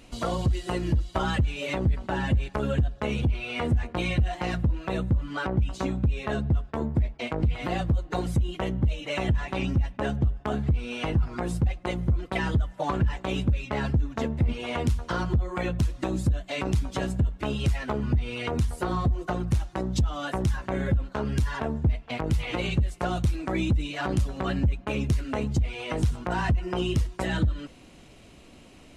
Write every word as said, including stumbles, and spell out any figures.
Always in the party, everybody put up their hands. I get a half a mil for my piece, you get a couple grand. Never gon' see the day that I ain't got the upper hand. I'm respected from California, I ain't way down to Japan. I'm a real producer and you just a piano man. Songs don't top the charts, I heard them, I'm not a fan. Niggas talking greedy, I'm the one that gave them their chance. Somebody need to tell them